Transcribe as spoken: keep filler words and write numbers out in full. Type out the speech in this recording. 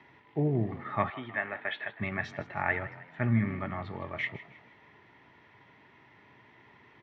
Ó, ha híven lefesthetném ezt a tájat, felújongana az olvasó.